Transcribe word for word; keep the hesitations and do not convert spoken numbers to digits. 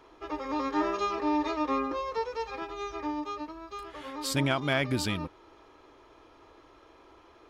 Sing Out Magazine.